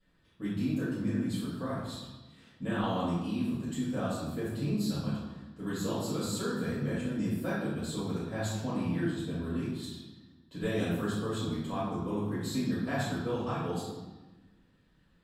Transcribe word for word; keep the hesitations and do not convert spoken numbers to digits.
redeem their communities for Christ. Now, on the eve of the two thousand fifteen summit, the results of a survey measuring the effectiveness over the past twenty years has been released. Today on First Person, we talk with Willow Creek Senior Pastor Bill Hybels